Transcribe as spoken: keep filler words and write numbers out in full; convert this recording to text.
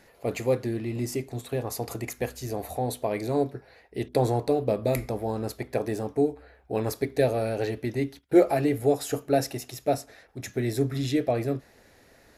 Enfin, tu vois, de les laisser construire un centre d'expertise en France, par exemple, et de temps en temps, bah, bam, t'envoies un inspecteur des impôts ou un inspecteur euh, R G P D qui peut aller voir sur place qu'est-ce qui se passe, ou tu peux les obliger, par exemple.